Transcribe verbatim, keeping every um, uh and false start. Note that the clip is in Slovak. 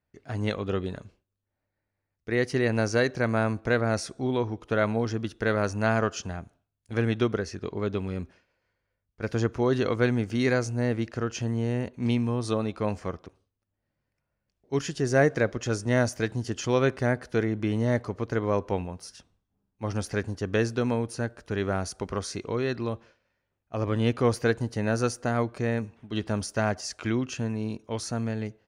a nie odrobina. Priatelia, na zajtra mám pre vás úlohu, ktorá môže byť pre vás náročná. Veľmi dobre si to uvedomujem, pretože pôjde o veľmi výrazné vykročenie mimo zóny komfortu. Určite zajtra počas dňa stretnete človeka, ktorý by nejako potreboval pomôcť. Možno stretnete bezdomovca, ktorý vás poprosí o jedlo, alebo niekoho stretnete na zastávke, bude tam stáť skľúčený, osamelý,